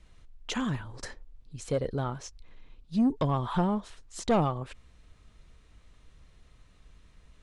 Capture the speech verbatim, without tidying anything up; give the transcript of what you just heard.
"Child," he said at last, "you are half starved."